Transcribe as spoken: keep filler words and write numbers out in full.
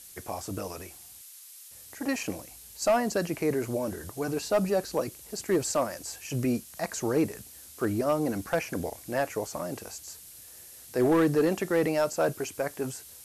a possibility. Traditionally, science educators wondered whether subjects like history of science should be X-rated for young and impressionable natural scientists. They worried that integrating outside perspectives